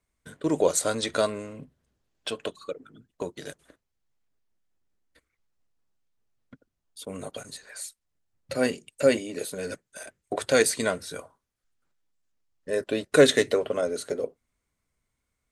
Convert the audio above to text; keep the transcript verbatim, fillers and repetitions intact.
トルコはさんじかんちょっとかかるかな、飛行機で。そんな感じです。タイ、タイいいですね。でもね、僕タイ好きなんですよ。えっと、いっかいしか行ったことないですけど、